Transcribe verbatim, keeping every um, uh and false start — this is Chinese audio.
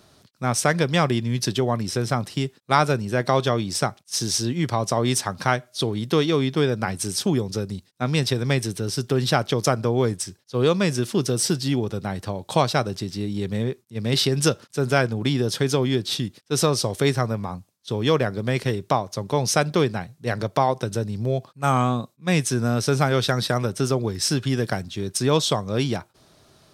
那三个妙龄女子就往你身上贴，拉着你在高脚椅上，此时浴袍早已敞开，左一对右一对的奶子簇拥着你，那面前的妹子则是蹲下就战斗位置，左右妹子负责刺激我的奶头，胯下的姐姐也没也没闲着，正在努力的吹奏乐器，这时候手非常的忙，左右两个妹可以抱，总共三对奶，两个包等着你摸。那妹子呢身上又香香的，这种伪四 P 的感觉只有爽而已啊。